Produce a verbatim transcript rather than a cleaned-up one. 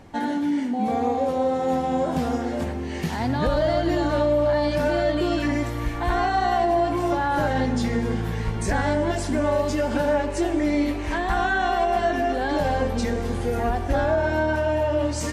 more. And all along I believed I would find you. Time has brought your heart to me. I have loved you for a thousand